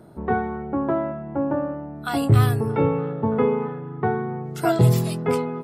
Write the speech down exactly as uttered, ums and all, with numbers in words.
I am prolific.